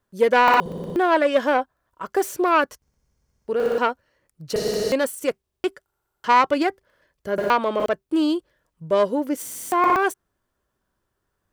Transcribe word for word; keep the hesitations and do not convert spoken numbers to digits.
यदा भोजनालयः अकस्मात् पुरतः जन्मदिनस्य केक् अस्थापयत् तदा मम पत्नी बहु विस्मिता आसीत्।